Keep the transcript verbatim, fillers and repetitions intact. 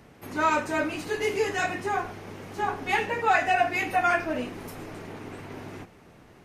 চ চ মিষ্টি দিদিও যাবে, চ চ বেলটা কই, দাঁড়া বেলটা বার করি।